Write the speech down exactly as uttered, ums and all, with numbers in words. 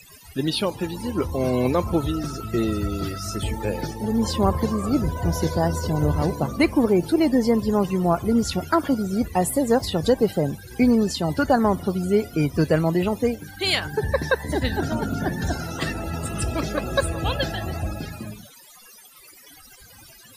L'émission imprévisible, on improvise et c'est super. L'émission imprévisible, on sait pas si on l'aura ou pas. Découvrez tous les deuxièmes dimanches du mois l'émission imprévisible à seize heures sur Jet F M. Une émission totalement improvisée et totalement déjantée. Rien. Ça fait le temps.